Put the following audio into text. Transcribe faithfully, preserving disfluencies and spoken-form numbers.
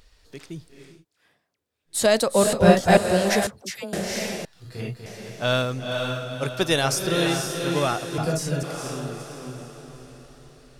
Pěkný. Co je to OrgPad a jak pomůže v učení? Okay. Um, OrgPad je nástroj, webová aplikace, kterou